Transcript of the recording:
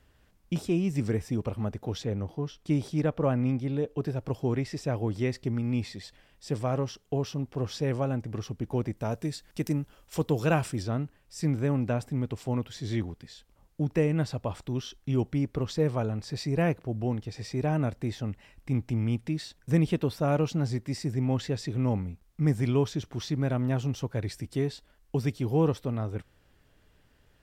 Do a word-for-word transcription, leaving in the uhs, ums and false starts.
Είχε ήδη βρεθεί ο πραγματικός ένοχος και η Χήρα προανήγγειλε ότι θα προχωρήσει σε αγωγές και μηνύσεις σε βάρος όσων προσέβαλαν την προσωπικότητά της και την φωτογράφιζαν συνδέοντάς την με το φόνο του συζύγου της. Ούτε ένας από αυτούς, οι οποίοι προσέβαλαν σε σειρά εκπομπών και σε σειρά αναρτήσεων την τιμή της, δεν είχε το θάρρος να ζητήσει δημόσια συγγνώμη. Με δηλώσεις που σήμερα μοιάζουν σοκαριστικές, ο δικηγόρος των αδερφών